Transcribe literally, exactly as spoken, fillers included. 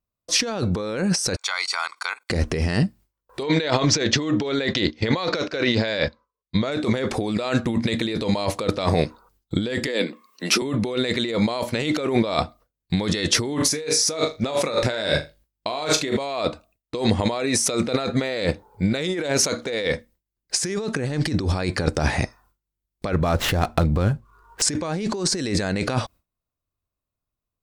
बादशाह अकबर सच्चाई जानकर कहते हैं, तुमने हमसे झूठ बोलने की हिमाकत करी है। मैं तुम्हें फूलदान टूटने के लिए तो माफ करता हूं, लेकिन झूठ बोलने के लिए माफ नहीं करूंगा। मुझे झूठ से सख्त नफरत है। आज के बाद तुम हमारी सल्तनत में नहीं रह सकते। सेवक रहम की दुहाई करता है, पर बादशाह अकबर सिपाही को उसे ले जाने का